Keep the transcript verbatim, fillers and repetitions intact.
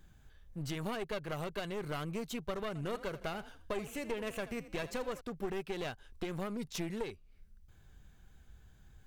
जेव्हा एका ग्राहकाने रांगेची पर्वा न करता पैसे देण्यासाठी त्याच्या वस्तू पुढे केल्या तेव्हा मी चिडले.